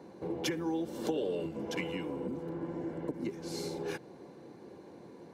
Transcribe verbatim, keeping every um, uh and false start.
General form to you? Yes.